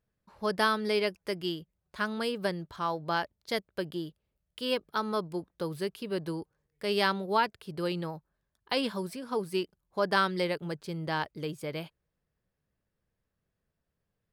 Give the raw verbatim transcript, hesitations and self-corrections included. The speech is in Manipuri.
ꯍꯣꯗꯥꯝꯂꯩꯔꯛꯇꯒꯤ ꯊꯥꯡꯃꯩꯕꯟ ꯐꯥꯎꯕ ꯆꯠꯄꯒꯤ ꯀꯦꯕ ꯑꯃ ꯕꯨꯛ ꯇꯧꯖꯈꯤꯕꯗꯨ ꯀꯌꯥꯝ ꯋꯥꯠꯈꯤꯗꯣꯏꯅꯣ? ꯑꯩ ꯍꯧꯖꯤꯛ ꯍꯧꯖꯤꯛ ꯍꯣꯗꯥꯝꯂꯩꯔꯛ ꯃꯆꯤꯟꯗ ꯂꯩꯖꯔꯦ꯫